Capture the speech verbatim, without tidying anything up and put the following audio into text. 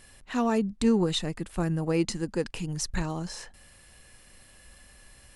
How I do wish I could find the way to the good king's palace.